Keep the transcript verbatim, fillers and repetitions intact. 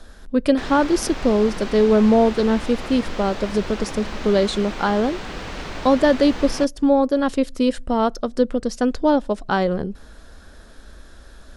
We can hardly suppose that they were more than a fiftieth part of the Protestant population of Ireland, or that they possessed more than a fiftieth part of the Protestant wealth of Ireland.